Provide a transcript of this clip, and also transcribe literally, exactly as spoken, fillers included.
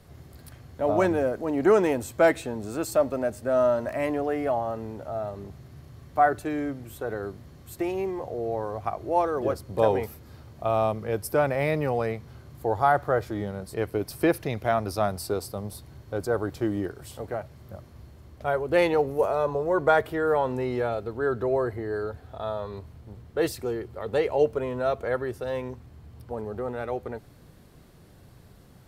Now, um, when, the, when you're doing the inspections, is this something that's done annually on um, fire tubes that are steam or hot water? Or yes, what? Both. Um, it's done annually for high pressure units. If it's fifteen pound design systems, that's every two years. Okay. Yeah. All right, well, Daniel, um, when we're back here on the, uh, the rear door here, um, basically, are they opening up everything when we're doing that opening?